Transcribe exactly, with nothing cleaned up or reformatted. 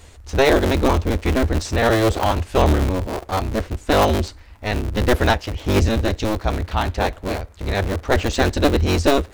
Today we're going to be going through a few different scenarios on film removal, um, different films and the different adhesives that you will come in contact with. You can have your pressure sensitive adhesive,